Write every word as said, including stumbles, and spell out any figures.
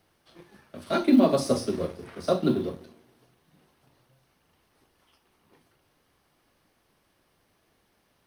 Frag ihn mal, was das bedeutet. Das hat eine Bedeutung.